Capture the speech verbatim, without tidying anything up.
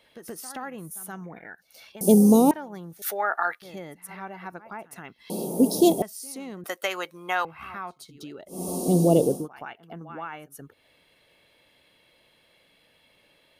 but starting somewhere and modeling for our kids how to have a quiet time. We can't assume that they would know how to do it and what it would look like and why it's important.